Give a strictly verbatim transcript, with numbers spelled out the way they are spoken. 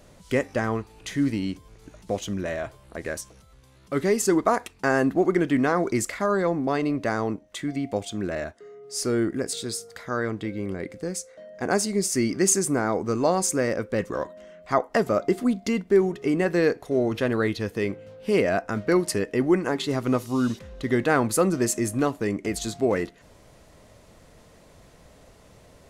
get down to the bottom layer, I guess. Okay, so we're back, and what we're going to do now is carry on mining down to the bottom layer. So let's just carry on digging like this, and as you can see, this is now the last layer of bedrock. However, if we did build a nether core generator thing here and built it, it wouldn't actually have enough room to go down, because under this is nothing, it's just void.